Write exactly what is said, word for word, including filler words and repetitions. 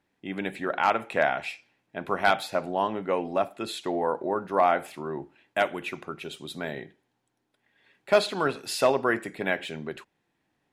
even if you're out of cash and perhaps have long ago left the store or drive-thru at which your purchase was made. Customers celebrate the connection between